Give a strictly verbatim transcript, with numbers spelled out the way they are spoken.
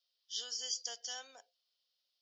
José Statham